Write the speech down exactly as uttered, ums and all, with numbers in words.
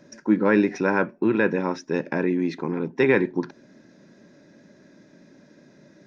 kui kalliks läheb õlletehaste äri ühiskonnale tegelikult.